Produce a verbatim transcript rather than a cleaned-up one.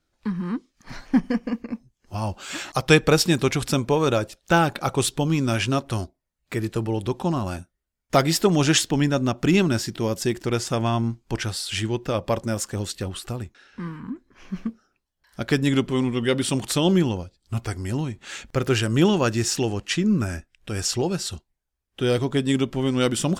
Mhm. Wow. A to je presne to, čo chcem povedať. Tak, ako spomínaš na to, kedy to bolo dokonalé, takisto môžeš spomínať na príjemné situácie, ktoré sa vám počas života a partnerského vzťahu stali. Mm. A keď niekto povie, no tak ja by som chcel milovať, no tak miluj. Pretože milovať je slovo činné, to je sloveso. To je ako keď niekto povie, no ja by som